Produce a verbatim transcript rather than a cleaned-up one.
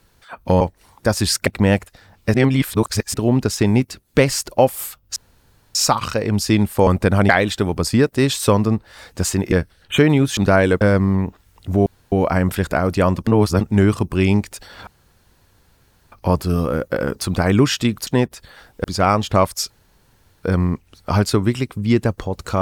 Oh, das ist gemerkt. Es geht darum, das sind nicht Best-of-Sachen im Sinn von, dann habe ich das Geilste, was passiert ist, sondern das sind eher schöne Ausschnitte, ähm, wo, wo einem vielleicht auch die anderen Prognosen näher bringt. Oder äh, zum Teil lustig, nicht etwas Ernsthaftes. Ähm, halt so wirklich wie der Podcast.